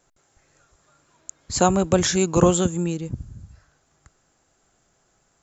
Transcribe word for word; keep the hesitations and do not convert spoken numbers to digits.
самые большие грозы в мире